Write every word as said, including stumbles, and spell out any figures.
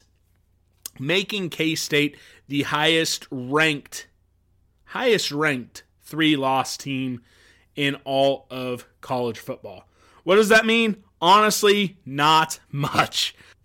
making K-State the highest ranked, highest ranked three-loss team in all of college football. What does that mean? Honestly, not much.